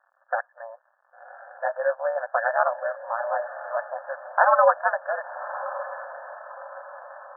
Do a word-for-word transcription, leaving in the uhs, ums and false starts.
affects me negatively, and it's like I gotta live my life too. I can't just, I don't know what kind of good it's